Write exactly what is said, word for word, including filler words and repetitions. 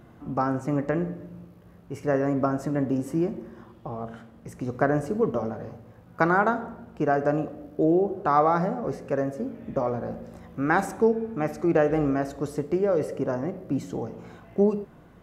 बांसिंगटन, इसकी राजधानी बांसिंगटन डीसी है और इसकी जो करेंसी वो डॉलर है। कनाडा की राजधानी ओटावा है और इसकी करेंसी डॉलर है। मैस्को, मैस्को की राजधानी मैस्को सिटी है और इसकी राजधानी पीसो है।